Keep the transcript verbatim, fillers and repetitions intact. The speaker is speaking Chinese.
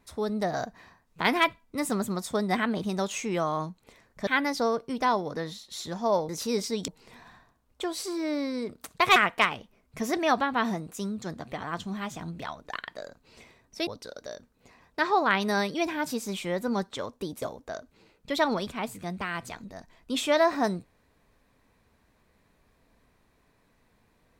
村的，反正他那什么什么村的，他每天都去哦。可他那时候遇到我的时候，其实是就是大概大概，可是没有办法很精准的表达出他想表达的，所以挫折的。那后来呢，因为他其实学了这么久地走的，就像我一开始跟大家讲的，你学了很